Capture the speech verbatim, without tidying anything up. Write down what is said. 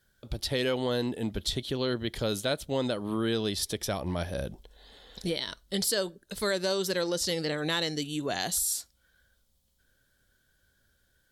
a potato one in particular because that's one that really sticks out in my head. Yeah. And so for those that are listening that are not in the U S,